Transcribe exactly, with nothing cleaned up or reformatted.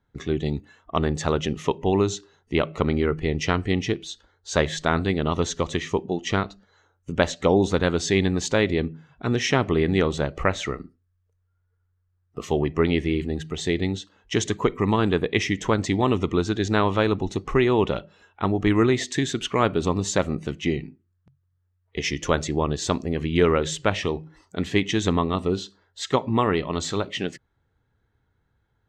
including unintelligent footballers, the upcoming European Championships, safe standing and other Scottish football chat, the best goals they'd ever seen in the stadium, and the Chablis in the Auxerre press room. Before we bring you the evening's proceedings, just a quick reminder that issue twenty-one of The Blizzard is now available to pre-order and will be released to subscribers on the seventh of June. Issue twenty-one is something of a Euros special and features, among others, Scott Murray on a selection of